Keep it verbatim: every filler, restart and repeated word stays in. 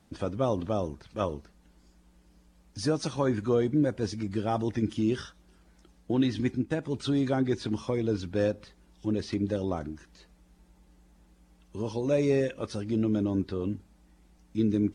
Von Wald, Wald, Wald. Sie hat sich aufgehoben, etwas gegrabbelt in Kirch und ist mit dem Teppel zugegangen zum Heules Bett und es ihm erlangt. Rocheleie hat sich genommen Anton, in dem